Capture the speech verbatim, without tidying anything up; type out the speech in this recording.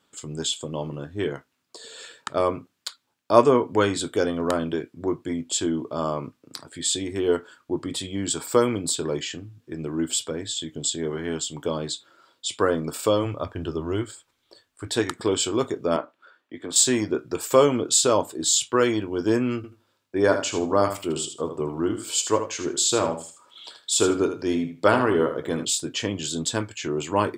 from this phenomena here. Um, other ways of getting around it would be to, um, if you see here, would be to use a foam insulation in the roof space. So you can see over here some guys spraying the foam up into the roof. If we take a closer look at that, you can see that the foam itself is sprayed within the actual rafters of the roof structure itself, so that the barrier against the changes in temperature is right